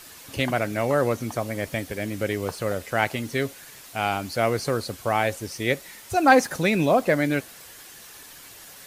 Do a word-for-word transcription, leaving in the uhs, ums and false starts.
came out of nowhere. It wasn't something I think that anybody was sort of tracking to. Um, so I was sort of surprised to see it. It's a nice, clean look. I mean, there's